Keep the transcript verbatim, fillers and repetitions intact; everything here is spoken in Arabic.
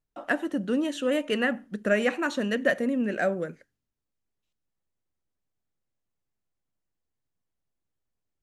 وقفت الدنيا شوية كأنها بتريحنا عشان نبدأ تاني من الأول.